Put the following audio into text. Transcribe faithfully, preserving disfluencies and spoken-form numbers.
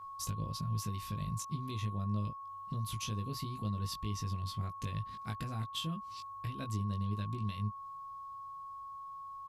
questa cosa, questa differenza. Invece quando non succede così, quando le spese sono fatte a casaccio, l'azienda inevitabilmente